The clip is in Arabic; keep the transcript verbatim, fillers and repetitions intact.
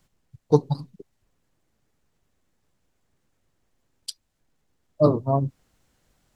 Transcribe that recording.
كنت هختار